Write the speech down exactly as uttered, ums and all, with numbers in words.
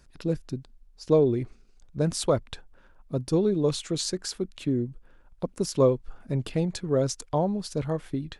It lifted, slowly, then swept, a dully lustrous six-foot cube, up the slope and came to rest almost at her feet.